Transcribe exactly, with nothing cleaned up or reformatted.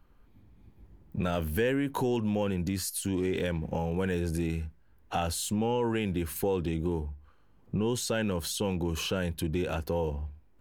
Na very cold morning dis two a m on Wednesday as small rain dey fall dey go. No sign of sun go shine today at all.